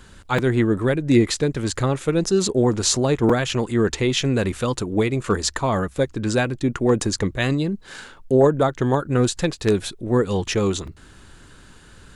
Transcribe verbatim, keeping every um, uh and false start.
Either he regretted the extent of his confidences, or the slight irrational irritation that he felt at waiting for his car affected his attitude towards his companion, or Doctor Martineau's tentatives were ill-chosen.